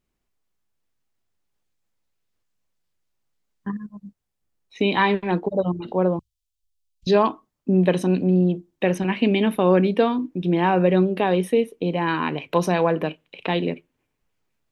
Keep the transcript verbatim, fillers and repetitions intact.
Ah, sí, ay, me acuerdo, me acuerdo. Yo, mi, person- mi personaje menos favorito, y que me daba bronca a veces, era la esposa de Walter, Skyler.